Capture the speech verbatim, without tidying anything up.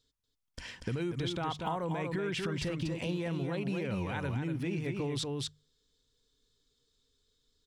The move, the to, move stop to stop automakers, automakers from taking, from taking A M radio, radio out of new vehicles, vehicles